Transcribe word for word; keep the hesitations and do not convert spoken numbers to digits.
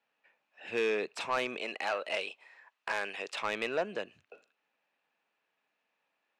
her time in L A and her time in London.